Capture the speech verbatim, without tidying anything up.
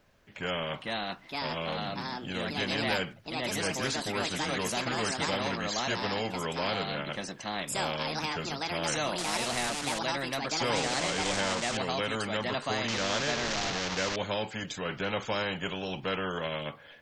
Uh, uh, um, you know, again, in that, in that discourse, as we go through it, I'm going to be skipping over a lot of that. Because of time. So, uh, it'll have, you know, letter number So, it'll have, you know, letter and number coding on it. So, it'll have, you know, letter and number coding on it, and that will help you to identify and get a little better, uh,